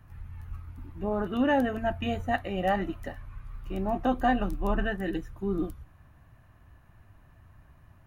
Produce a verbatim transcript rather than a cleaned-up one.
Bordura de una pieza heráldica, que no toca los bordes del escudo.